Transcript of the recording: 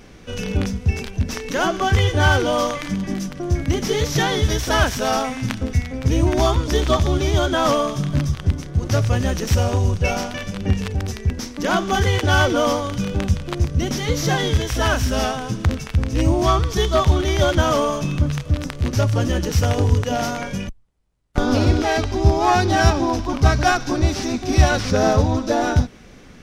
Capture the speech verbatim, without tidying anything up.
Jambo ninalo nitisha hivi sasa ni huo mzigo ulio nao, utafanyaje Sauda? Jambo ninalo nitisha hivi sasa ni huo mzigo ulio nao, utafanyaje Sauda? Nimekuonya hukutaka kunisikia Sauda.